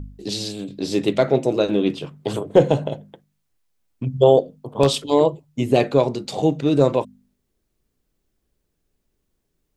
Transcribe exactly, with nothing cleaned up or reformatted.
j- j'étais pas content de la nourriture. Non, franchement, ils accordent trop peu d'importance.